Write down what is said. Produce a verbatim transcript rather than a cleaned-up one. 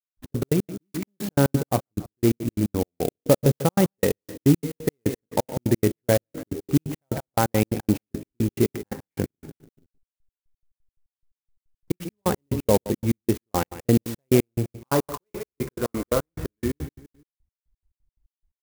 So they turned up completely normal. But besides this, these fears can often be addressed with detailed planning and strategic action. If you are in a job that you dislike, then saying, I quit because I'm going to move,